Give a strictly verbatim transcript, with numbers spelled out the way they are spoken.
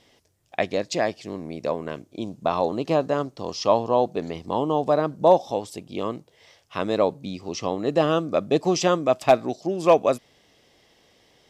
اگرچه اکنون میدانم این بهانه کردم تا شاه را به مهمان آورم، با خواستگیان همه را بیهوشانه دهم و بکشم و فرخ روز را باز